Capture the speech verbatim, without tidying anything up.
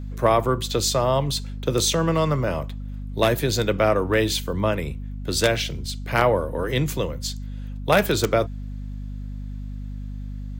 Proverbs to Psalms to the Sermon on the Mount, life isn't about a race for money, possessions, power, or influence. Life is about